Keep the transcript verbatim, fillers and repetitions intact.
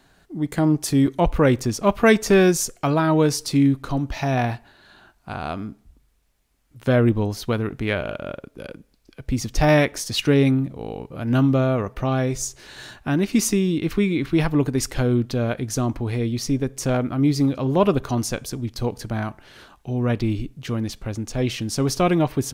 we come to operators. Operators allow us to compare um, variables, whether it be a, a piece of text, a string, or a number, or a price. And if you see, if we if we have a look at this code uh, example here, you see that um, I'm using a lot of the concepts that we've talked about already during this presentation. So we're starting off with